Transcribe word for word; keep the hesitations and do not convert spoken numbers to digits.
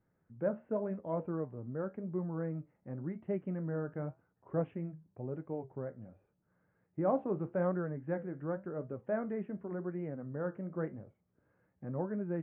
best-selling author of The American Boomerang and Retaking America, Crushing Political Correctness. He also is the founder and executive director of the Foundation for Liberty and American Greatness, an organization